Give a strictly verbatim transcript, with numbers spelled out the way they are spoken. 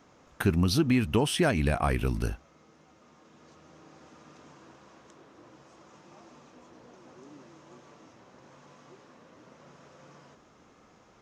Kırmızı bir dosya ile ayrıldı.